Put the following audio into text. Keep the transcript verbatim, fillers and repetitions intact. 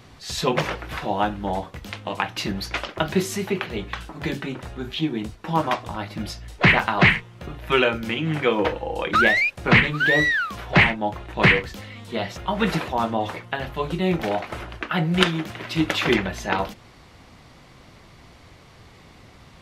some Primark items, and specifically we're going to be reviewing Primark items that are Flamingo. Yes, Flamingo Primark products. Yes, I went to Primark and I thought, you know what, I need to treat myself.